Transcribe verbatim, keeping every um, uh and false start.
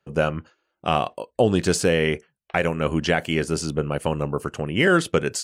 them, uh, only to say, I don't know who Jackie is. This has been my phone number for twenty years, but it's